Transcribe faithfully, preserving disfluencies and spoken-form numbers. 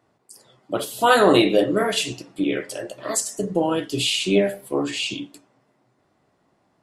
But finally the merchant appeared and asked the boy to shear for sheep.